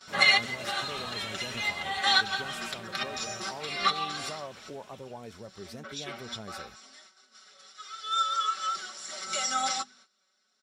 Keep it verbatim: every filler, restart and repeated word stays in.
guests on the program are employees of or otherwise represent the advertiser.